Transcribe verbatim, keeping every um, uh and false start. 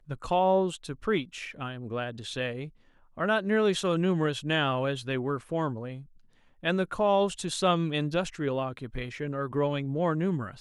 The calls to preach, I am glad to say, are not nearly so numerous now as they were formerly, and the calls to some industrial occupation are growing more numerous.